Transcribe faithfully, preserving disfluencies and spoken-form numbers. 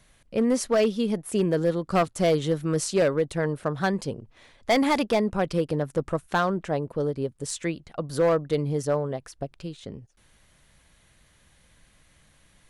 In this way he had seen the little cortege of Monsieur return from hunting, then had again partaken of the profound tranquillity of the street, absorbed in his own expectations.